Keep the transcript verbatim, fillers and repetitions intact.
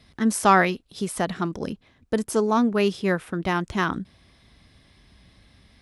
"I'm sorry," he said humbly, "but it's a long way here from downtown."